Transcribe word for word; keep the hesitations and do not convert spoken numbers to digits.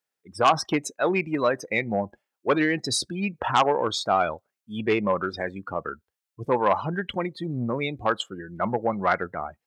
Exhaust kits, L E D lights, and more. Whether you're into speed, power, or style, eBay Motors has you covered. With over one hundred twenty-two million parts for your number one ride or die.